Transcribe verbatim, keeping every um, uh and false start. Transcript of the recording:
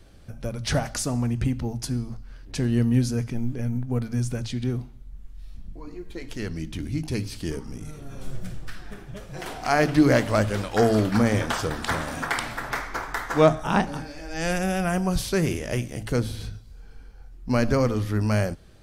that attracts so many people to to your music and, and what it is that you do? Well, you take care of me too. He takes care of me. I do act like an old man sometimes. Well, I and I must say, because my daughters remind